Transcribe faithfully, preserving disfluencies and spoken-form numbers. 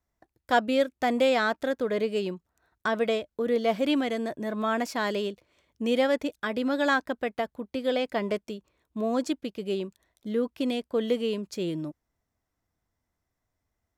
കബീർ തന്റെ യാത്ര തുടരുകയും അവിടെ ഒരു ലഹരിമരുന്ന് നിർമ്മാണശാലയിൽ നിരവധി അടിമകളാക്കപ്പെട്ട കുട്ടികളെ കണ്ടെത്തി മോചിപ്പിക്കുകയും ലൂക്കിനെ കൊല്ലുകയും ചെയ്യുന്നു.